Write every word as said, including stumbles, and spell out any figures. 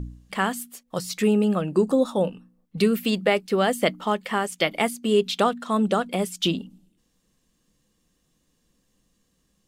podcasts, or streaming on Google Home. Do feedback to us at podcast at s b h dot com dot s g.